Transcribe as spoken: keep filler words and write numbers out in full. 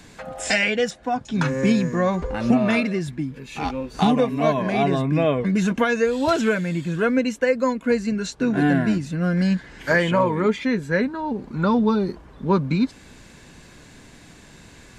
Hey, this fucking beat, bro. Who made this beat? This shit goes I, I Who the fuck know. made I this beat? Know. I'd be surprised if it was Remedy, because Remedy stay going crazy in the stew with the beats, you know what I mean? Hey, no, real shit. They know know what what beats